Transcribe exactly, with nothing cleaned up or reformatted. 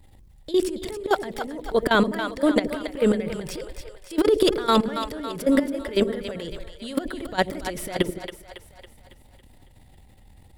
ఈ చిత్రంలో అతను ఒక అమ్మాయితో నకిలీ ప్రేమ నటించి చివరికి ఆ అమ్మాయితో నిజంగానే ప్రేమలో పడి యువకుడి పాత్ర చేశారు.